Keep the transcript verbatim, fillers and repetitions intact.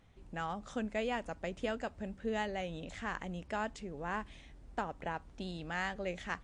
เนาะคนก็อยากจะไปเที่ยวกับเพื่อนๆอะไรอย่างงี้ค่ะอันนี้ก็ถือว่าตอบรับดีมากเลยค่ะ